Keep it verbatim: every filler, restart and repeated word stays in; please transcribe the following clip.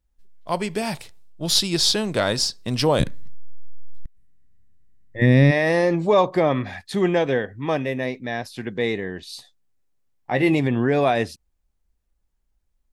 I'll be back. We'll see you soon, guys. Enjoy it. And welcome to another Monday Night Master Debaters. I didn't even realize